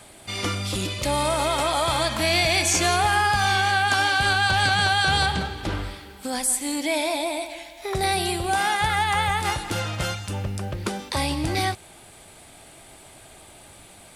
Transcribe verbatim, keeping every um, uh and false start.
忘れないわ I never